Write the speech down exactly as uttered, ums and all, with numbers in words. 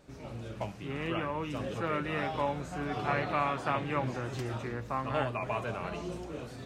也有以色列公司开发商用的解决方案。然后喇叭在哪里？